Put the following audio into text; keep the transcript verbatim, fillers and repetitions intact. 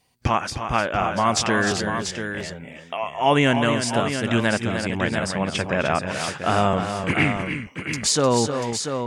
pot, pot, uh, monsters, and, monsters, and, and, and all the unknown and, stuff. They're doing that at the museum right now, so I want to check that out. Um, so, so.